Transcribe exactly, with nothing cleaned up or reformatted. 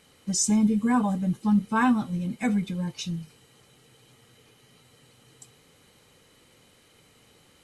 The sand and gravel had been flung violently in every direction.